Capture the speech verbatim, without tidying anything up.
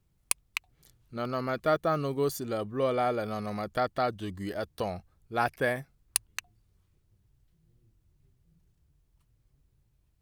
Nɔnɔmetata nogo si le blɔ la le nɔnɔmetata dzogoe etɔ̃ la te.